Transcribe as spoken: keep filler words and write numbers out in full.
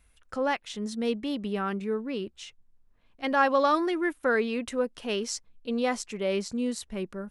Collections may be beyond your reach, and I will only refer you to a case in yesterday's newspaper.